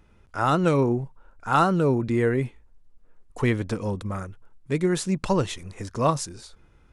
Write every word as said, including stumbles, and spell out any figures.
"I know, I know, dearie," quavered the old man, vigorously polishing his glasses.